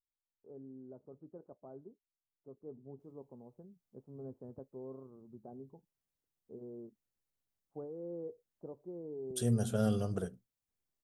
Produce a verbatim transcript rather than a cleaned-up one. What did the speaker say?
el actor Peter Capaldi, creo que muchos lo conocen, es un excelente actor británico. Eh, fue, creo que Sí, me suena el nombre.